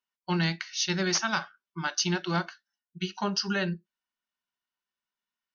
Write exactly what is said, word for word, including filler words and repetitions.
Honek xede bezala matxinatuak bi kontsulen